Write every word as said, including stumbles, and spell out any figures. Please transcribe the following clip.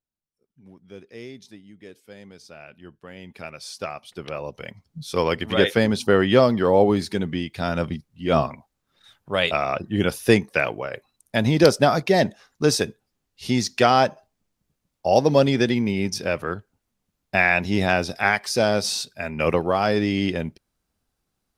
the age that you get famous at, your brain kind of stops developing. So like if you right. get famous very young, you're always going to be kind of young. Right. Uh, you're going to think that way. And he does. Now, again, listen, he's got all the money that he needs ever. And he has access and notoriety and